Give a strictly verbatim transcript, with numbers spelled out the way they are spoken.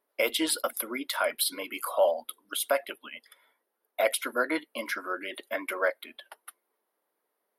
Edges of three types may be called, respectively, extroverted, introverted, and directed.